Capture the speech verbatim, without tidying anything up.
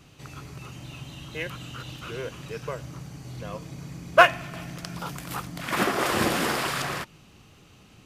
Here. Good. Good bird. No. Back!